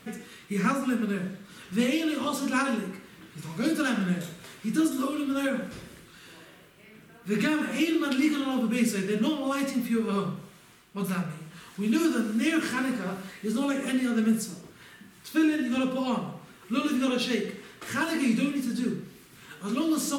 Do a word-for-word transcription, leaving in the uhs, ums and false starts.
He has lemonade. Ve'eli osid ladlik. He's not going to lemonade. He doesn't owe lemonade. V'gam ein madlikan alav b'beisai. They're not lighting for you at home. What does that mean? We know that Ner Chanukah is not like any other mitzvah. Tefillin you got to put on. Lulav you got to shake. Chanukah you don't need to do. As long as